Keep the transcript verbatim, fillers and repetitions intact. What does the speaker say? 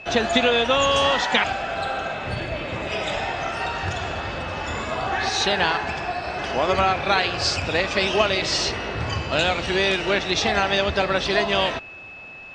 El tiro de dos. Sena. Jugando para Rice. trece iguales. Van a recibir Wesley Sena, media vuelta al brasileño.